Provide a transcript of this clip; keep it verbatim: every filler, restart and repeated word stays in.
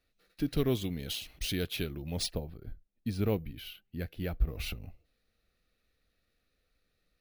Ty to rozumiesz, przyjacielu mostowy, i zrobisz, jak ja proszę.